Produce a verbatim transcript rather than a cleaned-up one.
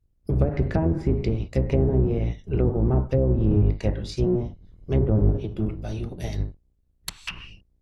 Vatican City keken aye lobo ma pe oyie keto cinge me donyo i dul pa U N